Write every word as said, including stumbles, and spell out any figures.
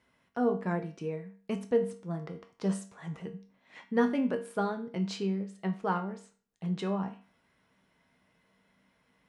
Oh, Guardy dear, it's been splendid, just splendid. Nothing but sun and cheers and flowers and joy.